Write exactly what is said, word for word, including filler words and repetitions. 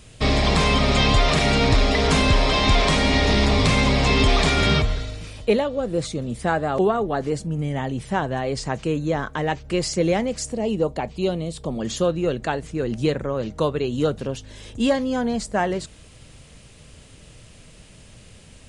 El agua desionizada o agua desmineralizada es aquella a la que se le han extraído cationes como el sodio, el calcio, el hierro, el cobre y otros, y aniones tales